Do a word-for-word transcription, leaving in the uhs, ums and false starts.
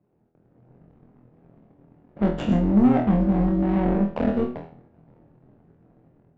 Почему она меня ругает?